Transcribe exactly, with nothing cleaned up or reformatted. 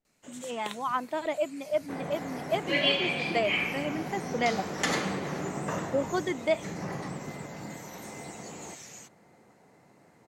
يعني هو عنترة ابن ابن ابن ابن ابن سداد، فهي من السلالة. وخد الدق.